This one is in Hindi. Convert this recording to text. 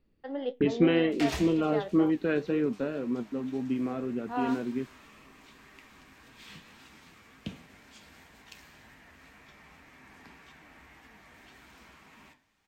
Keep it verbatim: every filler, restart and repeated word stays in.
पर मैं लिखा ही नहीं इसमें रहता इसमें किसी प्यार लास्ट में का। भी तो ऐसा ही होता है, मतलब वो बीमार हो जाती है हाँ। नरगिस।